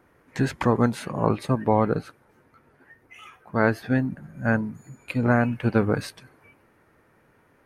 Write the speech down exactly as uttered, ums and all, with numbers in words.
This province also borders Qazvin and Gilan to the west.